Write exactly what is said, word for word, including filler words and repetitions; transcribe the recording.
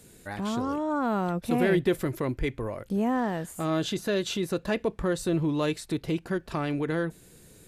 actually. Ah, okay. So very different from paper art. Yes. Uh, she said she's a type of person who likes to take her time with her